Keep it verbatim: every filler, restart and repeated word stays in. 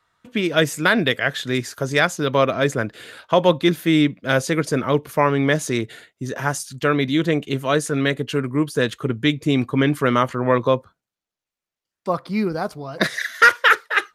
Be Icelandic actually, because he asked it about Iceland. How about Gylfi uh, Sigurdsson outperforming Messi? He's asked Jeremy, do you think if Iceland make it through the group stage, could a big team come in for him after the World Cup? Fuck you, that's what.